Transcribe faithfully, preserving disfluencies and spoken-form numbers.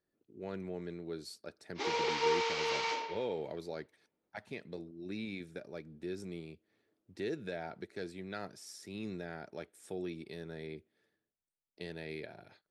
one woman was attempted to be raped. I was like, whoa. I was like, I can't believe that like Disney did that, because you've not seen that like fully in a in a uh